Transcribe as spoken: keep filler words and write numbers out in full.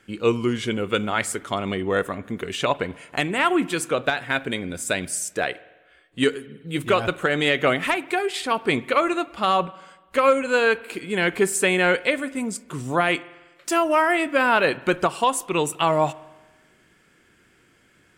the illusion of a nice economy where everyone can go shopping. And now we've just got that happening in the same state. You, you've got yeah. the Premier going, hey, go shopping, go to the pub, go to the, you know, casino. Everything's great. Don't worry about it. But the hospitals are a